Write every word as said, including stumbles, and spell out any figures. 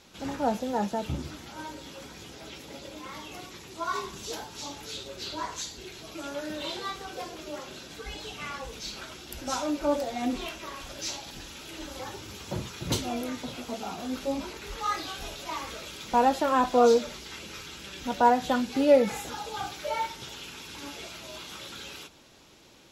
Kenapa sih nggak satu? Baon ko din. Baon ko sa baon ko. Para siyang apple. Na para siyang pears.